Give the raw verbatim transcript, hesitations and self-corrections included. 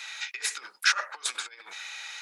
If the track wasn't available